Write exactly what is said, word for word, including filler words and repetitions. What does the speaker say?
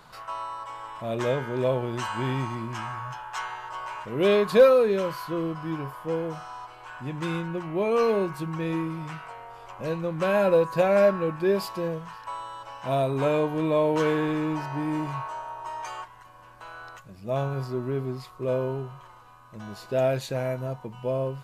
Our love will always be. Rachel, you're so beautiful. You mean the world to me. And no matter time nor distance, our love will always be. As long as the rivers flow and the stars shine up above,